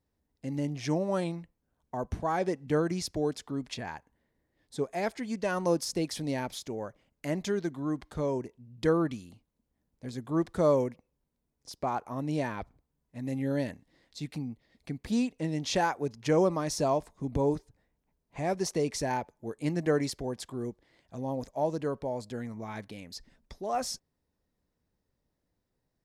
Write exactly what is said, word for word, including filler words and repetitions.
and then join our private Dirty Sports group chat. So after you download Stakes from the App Store, enter the group code DIRTY. There's a group code spot on the app, and then you're in. So you can compete and then chat with Joe and myself, who both have the Stakes app. We're in the Dirty Sports group, along with all the Dirtballs during the live games. Plus,